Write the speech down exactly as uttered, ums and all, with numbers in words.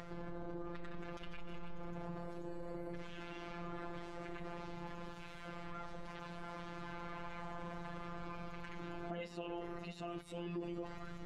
Ma io solo, che sono, sono l'unico